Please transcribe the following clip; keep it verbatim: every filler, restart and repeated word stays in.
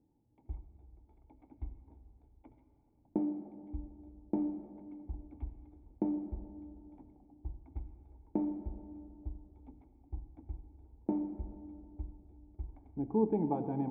The cool thing about dynamic